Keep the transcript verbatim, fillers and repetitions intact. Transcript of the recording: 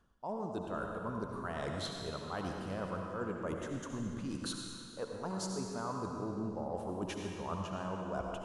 All in the dark among the crags, in a mighty cavern guarded by two twin peaks, at last they found the golden ball for which the Dawnchild wept.